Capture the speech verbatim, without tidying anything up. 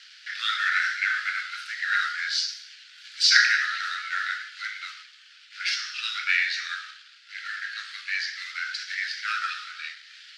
National holidays, or I learned a couple of days ago that today is not a holiday.